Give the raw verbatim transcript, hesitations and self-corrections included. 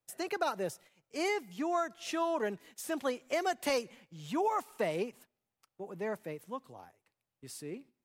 Think about this. If your children simply imitate your faith, what would their faith look like? You see?